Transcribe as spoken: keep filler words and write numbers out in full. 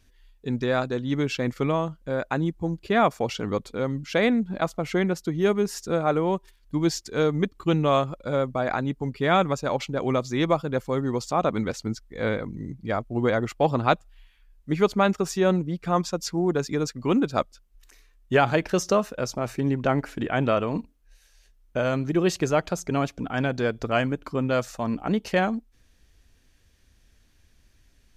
in der der liebe Shane Fuller äh, Annie.care vorstellen wird. Ähm, Shane, erstmal schön, dass du hier bist. Äh, hallo, du bist äh, Mitgründer äh, bei Annie.care, was ja auch schon der Olaf Seebach in der Folge über Startup-Investments, äh, ja, worüber er gesprochen hat. Mich würde es mal interessieren, wie kam es dazu, dass ihr das gegründet habt? Ja, hi Christoph, erstmal vielen lieben Dank für die Einladung. Ähm, wie du richtig gesagt hast, genau, ich bin einer der drei Mitgründer von AnnieCare.